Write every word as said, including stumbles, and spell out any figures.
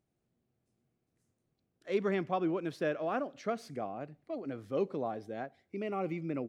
Abraham probably wouldn't have said, oh, I don't trust God. He probably wouldn't have vocalized that. He may not have even been